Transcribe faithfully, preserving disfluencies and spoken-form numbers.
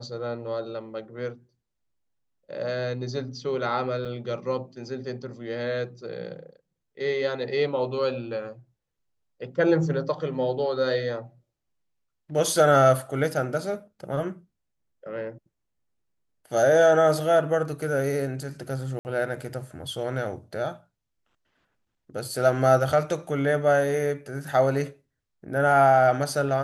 مثلا ولا لما كبرت؟ آه نزلت سوق العمل، جربت، نزلت انترفيوهات؟ آه ايه يعني، ايه موضوع ال... اتكلم في نطاق الموضوع ده ايه يعني. بص، انا في كليه هندسه، تمام. تمام. فايه انا صغير برضو كده، ايه نزلت كذا شغلانه كده في مصانع وبتاع. بس لما دخلت الكليه بقى، ايه ابتديت احاول ايه ان انا مثلا لو